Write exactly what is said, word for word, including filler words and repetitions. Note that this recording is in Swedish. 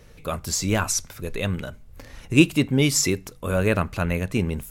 och entusiasm för ett ämne. Riktigt mysigt och jag har redan planerat in min